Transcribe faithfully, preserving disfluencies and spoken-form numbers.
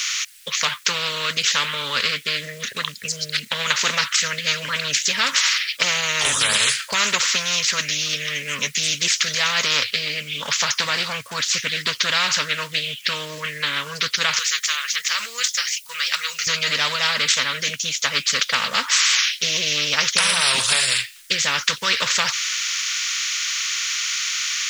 ho fatto, diciamo, eh, ho una formazione umanistica. Eh, okay. Quando ho finito di, di, di studiare eh, ho fatto vari concorsi per il dottorato, avevo vinto un, un dottorato senza, senza la borsa, siccome avevo bisogno di lavorare c'era un dentista che cercava e ai tempi, ah, okay. Esatto, poi ho fatto